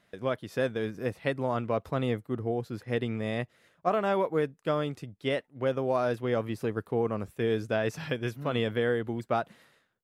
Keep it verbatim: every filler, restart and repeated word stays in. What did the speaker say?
Like you said, there's it's headlined by plenty of good horses heading there. I don't know what we're going to get weather-wise. We obviously record on a Thursday, so there's plenty mm. of variables, but